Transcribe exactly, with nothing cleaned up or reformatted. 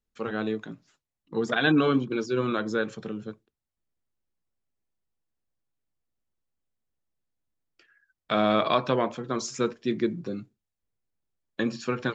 اتفرج عليه وكان هو زعلان ان هو مش بينزلوا منه اجزاء الفتره اللي فاتت. اه, آه طبعا اتفرجت على مسلسلات كتير جدا. انت اتفرجت على